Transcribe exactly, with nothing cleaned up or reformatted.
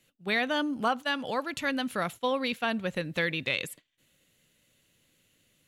Wear them, love them, or return them for a full refund within thirty days.